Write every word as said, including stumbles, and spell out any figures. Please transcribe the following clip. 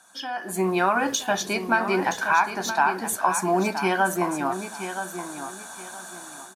Seigniorage versteht man den Ertrag des Staates aus monetärer Seignior.